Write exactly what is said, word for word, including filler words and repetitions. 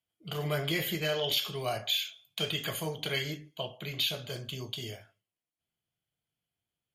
Romangué fidel als croats, tot i que fou traït pel príncep d'Antioquia.